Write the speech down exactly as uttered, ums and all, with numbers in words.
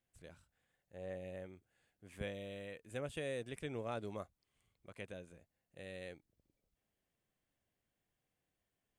הצליח. וזה מה שהדליק לי נורה אדומה בקטע הזה.